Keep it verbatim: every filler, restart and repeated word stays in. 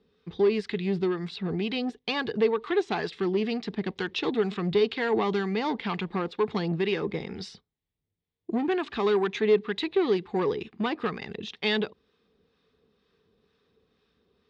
Employees could use the rooms for meetings, and they were criticized for leaving to pick up their children from daycare while their male counterparts were playing video games. Women of color were treated particularly poorly, micromanaged, and